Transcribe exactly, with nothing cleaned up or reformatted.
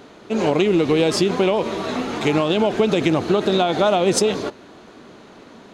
Horrible lo que voy a decir, pero que nos demos cuenta y que nos exploten la cara a veces.